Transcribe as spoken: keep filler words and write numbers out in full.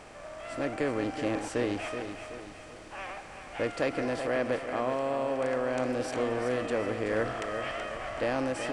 It's not good when you can't see. They've taken this rabbit all the way around this little ridge over here, down this